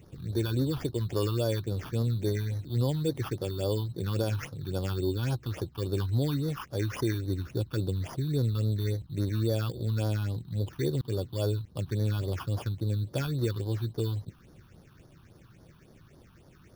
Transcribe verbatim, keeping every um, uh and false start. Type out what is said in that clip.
de la línea se controló la detención de un hombre que se trasladó en horas de la madrugada hasta el sector de Los Molles. Ahí se dirigió hasta el domicilio en donde vivía una mujer con la cual mantenía una relación sentimental, y a propósito